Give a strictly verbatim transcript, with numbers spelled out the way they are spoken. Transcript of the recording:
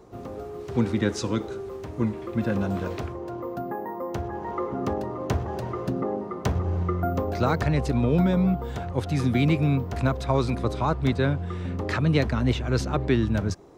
und wieder zurück und miteinander. Klar kann jetzt im Momem auf diesen wenigen knapp tausend Quadratmeter kann man ja gar nicht alles abbilden, aber es